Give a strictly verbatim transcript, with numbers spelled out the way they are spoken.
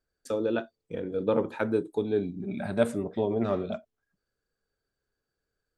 ولا لا؟ يعني الإدارة بتحدد كل ال- الأهداف المطلوبة منها ولا لا؟